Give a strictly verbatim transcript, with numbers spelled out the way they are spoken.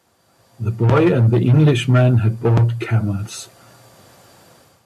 The boy and the Englishman had bought camels.